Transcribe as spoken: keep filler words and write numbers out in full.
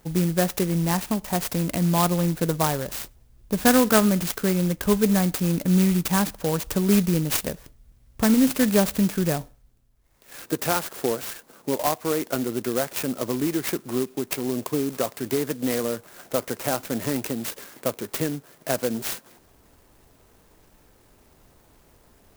will be invested in national testing and modeling for the virus. The federal government is creating the COVID nineteen Immunity Task Force to lead the initiative. Prime Minister Justin Trudeau. The task force will operate under the direction of a leadership group which will include Doctor David Naylor, Doctor Catherine Hankins, Doctor Tim Evans,